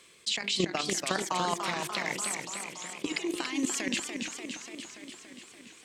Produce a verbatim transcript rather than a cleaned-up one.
Instruction books for all crafters. You can find search